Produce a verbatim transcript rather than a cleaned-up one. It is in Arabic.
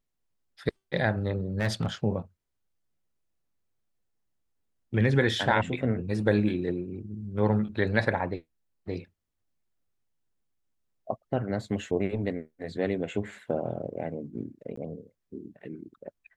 فئة من الناس مشهورة بالنسبة انا للشعب، بشوف يعني ان بالنسبة للنورم للناس العادية. اكتر ناس مشهورين بالنسبه لي بشوف آه، يعني يعني